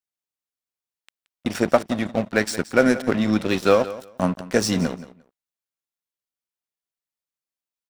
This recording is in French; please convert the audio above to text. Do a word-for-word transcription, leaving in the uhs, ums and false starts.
Il fait partie du complexe Planet Hollywood Resort and Casino.